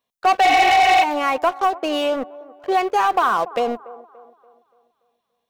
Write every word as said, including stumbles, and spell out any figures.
ก็เป็นยังไงก็เข้าธีมเพื่อนเจ้าบ่าวเป็น